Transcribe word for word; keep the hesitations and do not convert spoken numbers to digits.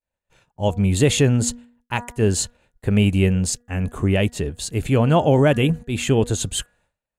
of musicians, actors, comedians, and creatives. If you're not already, be sure to subscribe.